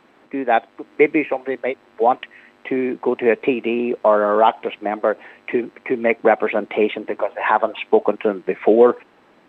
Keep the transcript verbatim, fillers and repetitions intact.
do that. Maybe somebody might want to go to a T D or a Oireachtas member to, to make representation because they haven't spoken to them before.